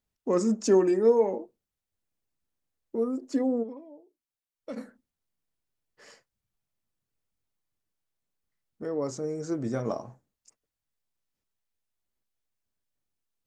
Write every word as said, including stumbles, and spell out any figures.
我是九零后，我是九五后。因为我声音是比较老。